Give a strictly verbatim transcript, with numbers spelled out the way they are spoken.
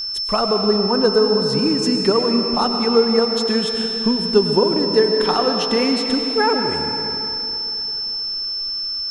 It's probably one of those easygoing, popular youngsters who've devoted their college days to growing.